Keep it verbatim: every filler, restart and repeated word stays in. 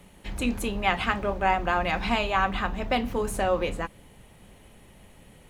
จริงๆเนี่ยทางโรงแรมเราเนี่ยพยายามทำให้เป็น full service